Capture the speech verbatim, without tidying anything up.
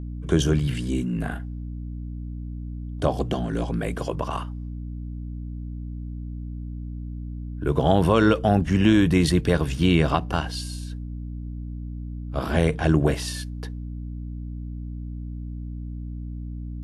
deux oliviers nains, tordant leurs maigres bras. Le grand vol anguleux des éperviers rapaces, raie à l'ouest,